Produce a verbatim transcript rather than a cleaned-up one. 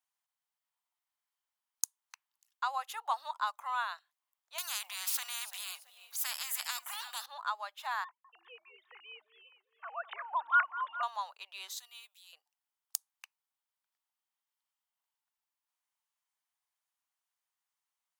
Awɔtwe bɔ ho akron a yɛnya aduasa na ebien. Sɛ ɛdze akron bɔ ho awɔtwe a awɔtwe bɔ ho akron bɔ aduasa na ebien.